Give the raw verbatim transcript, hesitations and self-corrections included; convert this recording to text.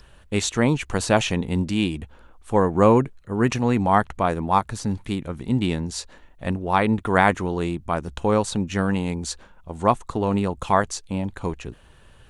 A strange procession indeed, for a road originally marked by the moccasined feet of Indians and widened gradually by the toilsome journeyings of rough colonial carts and coaches.